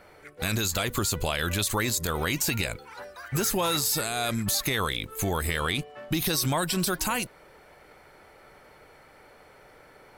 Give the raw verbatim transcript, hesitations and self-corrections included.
And his diaper supplier just raised their rates again. This was, um, scary for Harry because margins are tight.